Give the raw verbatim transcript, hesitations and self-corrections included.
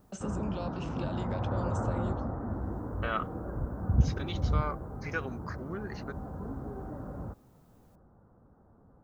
dass es unglaublich viele Alligatoren es da gibt. Ja. Das finde ich zwar wiederum cool, ich würde